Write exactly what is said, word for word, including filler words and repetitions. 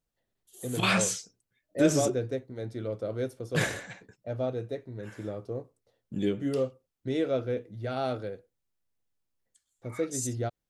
In einem Was? Haus. Er das war ist... der Deckenventilator, aber jetzt pass auf. Er war der Deckenventilator ja. für mehrere Jahre. Tatsächliche Jahre.